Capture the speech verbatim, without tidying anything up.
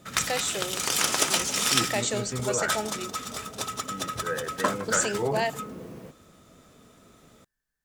Cachorros. Os cachorros que você convive. É, tem um o cachorro. Singular?